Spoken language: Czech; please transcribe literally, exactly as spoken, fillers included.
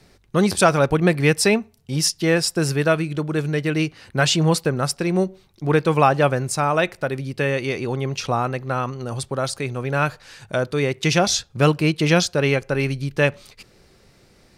No nic, přátelé, pojďme k věci. Jistě jste zvědaví, kdo bude v neděli naším hostem na streamu. Bude to Vláďa Vencálek, tady vidíte, je i o něm článek na Hospodářských novinách. To je těžař, velký těžař, který, jak tady vidíte,